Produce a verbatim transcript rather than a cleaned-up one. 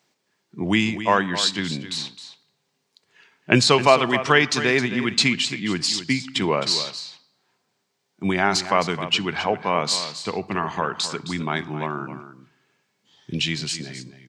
We are your students. And so, Father, we pray today that you would teach, that you would speak to us. And we ask, Father, that you would help us to open our hearts that we might learn. In Jesus' name.